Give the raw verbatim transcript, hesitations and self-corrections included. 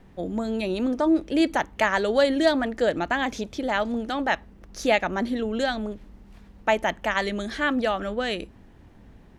โอ้มึงอย่างนี้มึงต้องรีบจัดการแล้วเว้ยเรื่องมันเกิดมาตั้งอาทิตย์ที่แล้วมึงต้องแบบเคลียร์กับมันให้รู้เรื่องมึงไปจัดการเลยมึงห้ามยอมนะเว้ย